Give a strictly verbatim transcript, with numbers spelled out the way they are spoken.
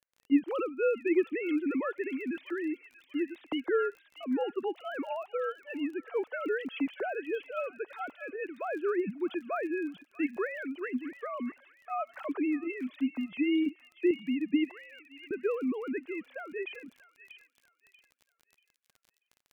He's one of the biggest names in the marketing industry. He's a speaker, a multiple-time author, and he's the co-founder and chief strategist of the Content Advisory, which advises big brands ranging from uh, companies in C P G, big B two B brands, even the Bill and Melinda Gates Foundation.